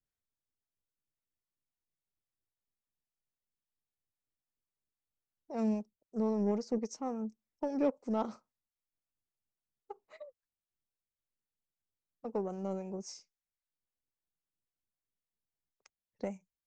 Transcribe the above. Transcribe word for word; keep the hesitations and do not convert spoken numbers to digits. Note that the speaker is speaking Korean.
응, 너는 머릿속이 참 텅비었구나 하고 만나는 거지. 그래.